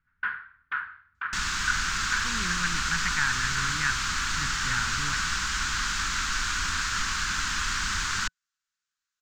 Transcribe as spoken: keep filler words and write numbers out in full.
พรุ่งนี้วันหยุดราชการนะรู้ยังหยุดยาวด้วย